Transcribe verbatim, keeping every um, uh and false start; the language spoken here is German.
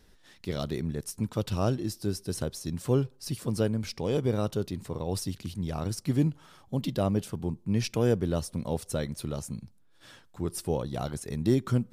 Gerade im letzten Quartal ist es deshalb sinnvoll, sich von seinem Steuerberater den voraussichtlichen Jahresgewinn und die damit verbundene Steuerbelastung aufzeigen zu lassen. Kurz vor Jahresende könnten